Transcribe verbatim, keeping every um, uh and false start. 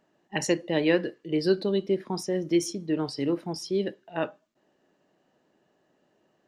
À cette période, les autorités françaises décident de lancer l'offensive à